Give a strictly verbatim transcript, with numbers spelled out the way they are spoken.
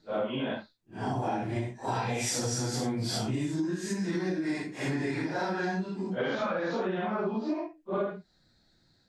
Sabinas. No, vale, ¿cuál es eso? Son sonidos dulces. ¿De qué estás hablando tú? ¿Eso, eso le llamas dulce?